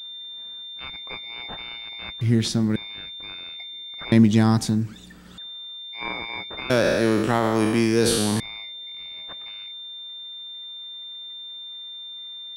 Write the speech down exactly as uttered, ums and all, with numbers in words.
Hear somebody. Amy Johnson. Uh, it would probably be this one.